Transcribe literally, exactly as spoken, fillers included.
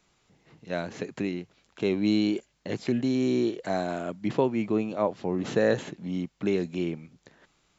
ya sec three. K we actually uh before we going out for recess we play a game